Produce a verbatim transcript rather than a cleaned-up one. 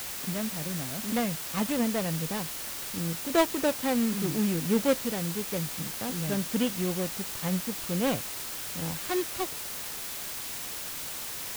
그냥 다루나요? 네, 아주 간단합니다. 이 꾸덕꾸덕한 음. 그 우유, 요거트라는 게 있지 않습니까? 네. 그런 그릭 요거트 반 스푼에 어, 한 턱